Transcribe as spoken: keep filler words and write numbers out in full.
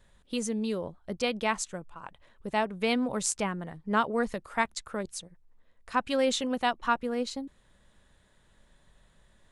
He's a mule, a dead gastropod, without vim or stamina, not worth a cracked kreutzer. Copulation without population?